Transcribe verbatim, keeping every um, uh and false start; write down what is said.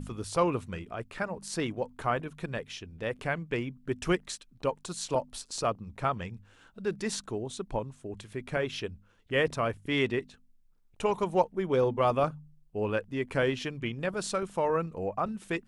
for the soul of me, I cannot see what kind of connection there can be betwixt Doctor Slop's sudden coming and a discourse upon fortification. Yet I feared it. Talk of what we will, brother, or let the occasion be never so foreign or unfit